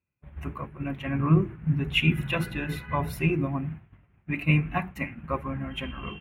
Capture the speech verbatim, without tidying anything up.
The Governor-General, the Chief Justice of Ceylon, became acting Governor-General.